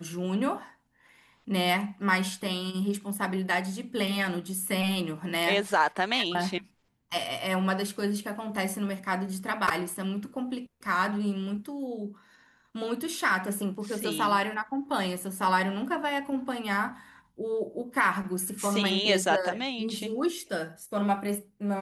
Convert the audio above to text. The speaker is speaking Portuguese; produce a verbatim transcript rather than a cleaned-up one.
júnior, né? Mas tem responsabilidade de pleno, de sênior, né? Exatamente. É, é uma das coisas que acontece no mercado de trabalho. Isso é muito complicado e muito, muito chato, assim, porque o seu Sim, salário não acompanha. Seu salário nunca vai acompanhar o, o cargo. Se for numa sim, empresa exatamente. injusta, se for numa, pre-